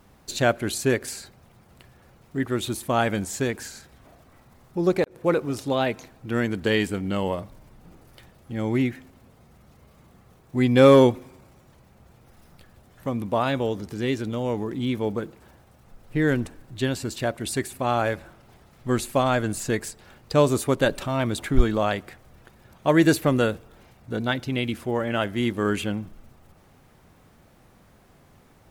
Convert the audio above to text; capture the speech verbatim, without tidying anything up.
Chapter six, read verses five and six. We'll look at what it was like during the days of Noah. You know, we we know from the Bible that the days of Noah were evil, but here in Genesis chapter six, five, verse five and six, tells us what that time is truly like. I'll read this from the, the nineteen eighty-four N I V version.